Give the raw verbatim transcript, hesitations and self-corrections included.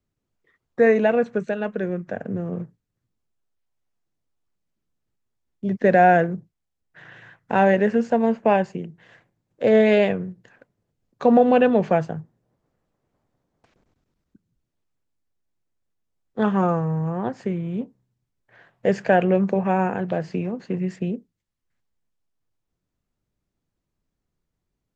Te di la respuesta en la pregunta. No, literal. A ver, eso está más fácil. Eh, ¿Cómo muere Mufasa? Ajá, sí. Scar lo empuja al vacío. Sí, sí, sí.